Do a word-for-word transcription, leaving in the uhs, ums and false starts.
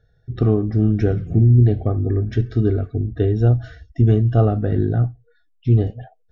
L'altro giunge al culmine quando l'oggetto della contesa diventa la bella Ginevra.